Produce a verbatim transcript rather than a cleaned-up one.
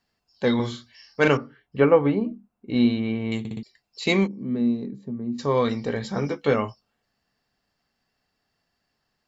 ¿Te gus- Bueno, yo lo vi y sí me, se me hizo interesante, pero